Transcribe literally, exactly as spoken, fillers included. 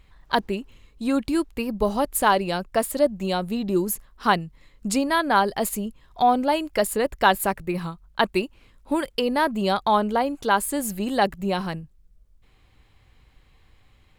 ਅਤੇ ਯੂਟਿਊਬ 'ਤੇ ਬਹੁਤ ਸਾਰੀਆਂ ਕਸਰਤ ਦੀਆਂ ਵੀਡੀਓਜ਼ ਹਨ ਜਿਨ੍ਹਾਂ ਨਾਲ ਅਸੀਂ ਔਨਲਾਈਨ ਕਸਰਤ ਕਰ ਸਕਦੇ ਹਾਂ ਅਤੇ ਹੁਣ ਇਨ੍ਹਾਂ ਦੀਆਂ ਔਨਲਾਈਨ ਕਲਾਸਿਜ਼ ਵੀ ਲੱਗਦੀਆਂ ਹਨ